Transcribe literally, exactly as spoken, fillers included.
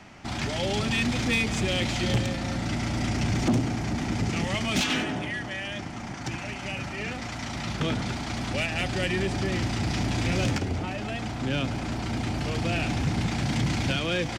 Rolling in the big section. So we're almost done here, man. You know what you gotta do? What? Well, after I do this big, you know that Highland? Yeah. Go left. That way?